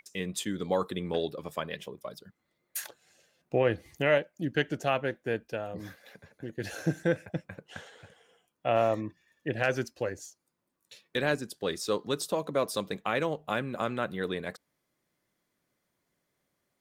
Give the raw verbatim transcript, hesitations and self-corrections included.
into the marketing mold of a financial advisor? Boy, all right. You picked a topic that um, we could, um, it has its place. It has its place. So let's talk about something. I don't, I'm, I'm not nearly an expert